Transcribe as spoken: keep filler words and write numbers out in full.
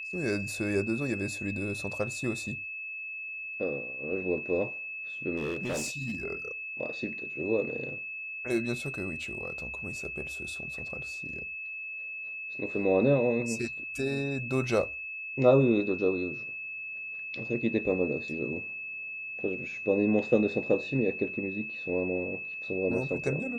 Sinon, il y a, ce- il y a deux ans, il y avait celui de Central C aussi. Euh, là, je vois pas. Tu peux me Mais faire un petit... si, euh, Bah si, peut-être je vois, mais... euh, euh, bien sûr que oui, tu vois. Attends, comment il s'appelle ce son de Central C? euh Sinon, fais-moi un air, hein. C'était Doja. Ah oui, oui, Doja, oui, oui. C'est vrai qu'il était pas mal là aussi, j'avoue. Enfin, je, je suis pas un immense fan de Central C, mais il y a quelques musiques qui sont vraiment, qui sont vraiment Non plus, sympas. t'aimes bien